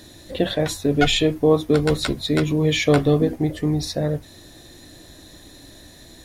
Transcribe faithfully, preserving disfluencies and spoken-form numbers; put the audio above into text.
که خسته بشه باز به واسطه روح شادابت میتونی سر